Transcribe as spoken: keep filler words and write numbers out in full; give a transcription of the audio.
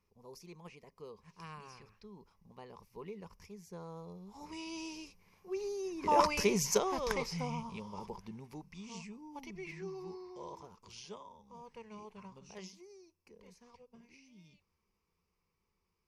On va aussi les manger, d'accord. Ah. Et surtout, on va leur voler leur trésor. Oh oui, oui, leur oh oui. trésor. trésor. Et on va avoir de nouveaux bijoux. Oh, des bijoux. De nouveaux or, argent. Oh, de l'or, de l'argent. Magique. Des arbres magiques.